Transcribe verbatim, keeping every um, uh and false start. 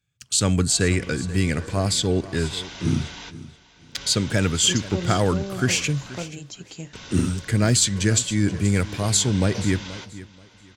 Some would say uh, being an apostle is some kind of a super-powered Christian. Can I suggest to you that being an apostle might be a